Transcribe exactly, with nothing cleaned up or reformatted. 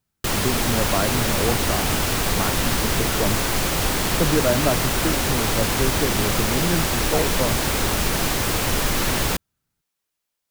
Med at Biden overtager magten på Trump. Så bliver der anlagt et spørgsmål fra præsidenten af Dominion, som står for